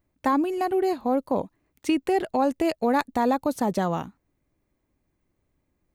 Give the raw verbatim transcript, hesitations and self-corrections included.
ᱛᱟᱢᱤᱞᱱᱟᱲᱩ ᱨᱮ ᱦᱚᱲ ᱠᱚ ᱪᱤᱛᱟᱹᱨ ᱚᱞᱛᱮ ᱚᱲᱟᱜ ᱛᱟᱞᱟ ᱠᱚ ᱥᱟᱡᱟᱣᱟ ᱾